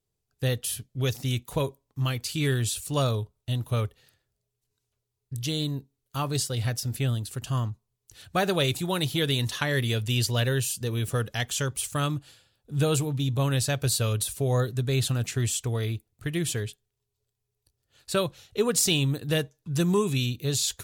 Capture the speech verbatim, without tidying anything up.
that with the, quote, my tears flow, end quote, Jane obviously had some feelings for Tom. By the way, if you want to hear the entirety of these letters that we've heard excerpts from, those will be bonus episodes for the Based on a True Story producers. So it would seem that the movie is